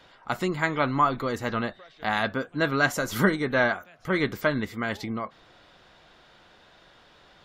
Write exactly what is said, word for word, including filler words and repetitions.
I think Hangland might have got his head on it, uh, but nevertheless, that's very good, uh, pretty good defending if he managed to not